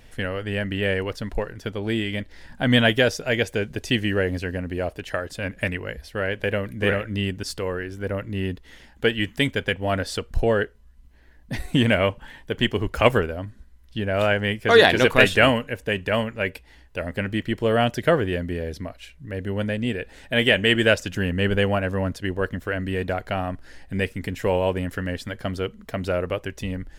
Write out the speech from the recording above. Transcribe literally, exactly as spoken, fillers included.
you know, the N B A, what's important to the league. And I mean, I guess I guess the, the T V ratings are going to be off the charts and anyways, right? They don't they right. don't need the stories. They don't need, but you'd think that they'd want to support, you know, the people who cover them. You know, I mean, because oh, yeah, no if question. they don't, if they don't, like, there aren't going to be people around to cover the N B A as much, maybe when they need it. And again, maybe that's the dream. Maybe they want everyone to be working for N B A dot com and they can control all the information that comes up comes out about their team